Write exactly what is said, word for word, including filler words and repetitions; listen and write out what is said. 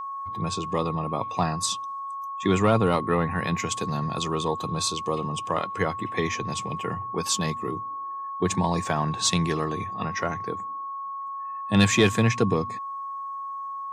to Missus Brotherman about plants. She was rather outgrowing her interest in them as a result of Missus Brotherman's pre- preoccupation this winter with snake root, which Molly found singularly unattractive. And if she had finished a book,